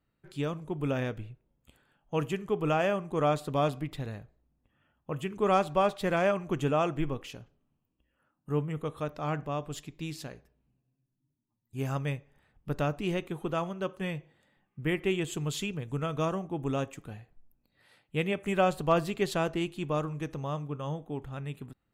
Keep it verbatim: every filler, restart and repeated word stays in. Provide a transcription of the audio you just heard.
کیا ان کو بلایا بھی، اور جن کو بلایا ان کو راست باز بھی ٹھہرایا، اور جن کو راست باز ٹھہرایا ان کو جلال بھی بخشا۔ رومیو کا خط آٹھ باب اس کی تیس آیت۔ یہ ہمیں بتاتی ہے کہ خداوند اپنے بیٹے یسوع مسیح میں گناہ گاروں کو بلا چکا ہے، یعنی اپنی راست بازی کے ساتھ ایک ہی بار ان کے تمام گناہوں کو اٹھانے کے